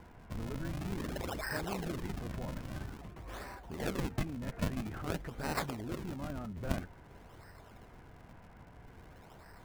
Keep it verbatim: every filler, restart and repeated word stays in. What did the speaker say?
delivering years of heavy-duty performance. The M eighteen X C high-capacity lithium-ion battery